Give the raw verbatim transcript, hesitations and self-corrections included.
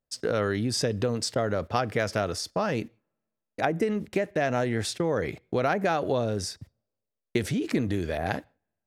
or you said don't start a podcast out of spite. I didn't get that out of your story. What I got was, if he can do that,